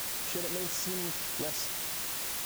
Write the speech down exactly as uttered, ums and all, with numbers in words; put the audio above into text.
Should it may seem less